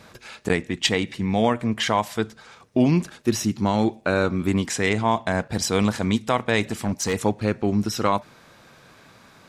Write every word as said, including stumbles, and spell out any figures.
Der hat bei J P Morgan gearbeitet. Und ihr seid mal, ähm, wie ich gesehen habe, ein persönlicher Mitarbeiter vom C V P-Bundesrat.